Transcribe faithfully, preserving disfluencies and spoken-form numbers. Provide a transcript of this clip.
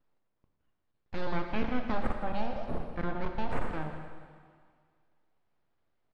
A la terra dels parets, el mateix sol.